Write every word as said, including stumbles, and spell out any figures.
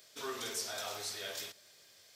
improvements, I obviously I think